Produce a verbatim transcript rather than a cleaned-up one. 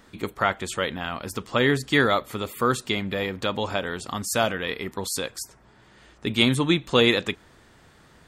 week of practice right now as the players gear up for the first game day of doubleheaders on Saturday, April sixth. The games will be played at the